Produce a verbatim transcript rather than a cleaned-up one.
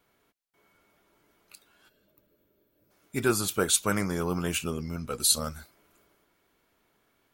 He does this by explaining the illumination of the Moon by the Sun.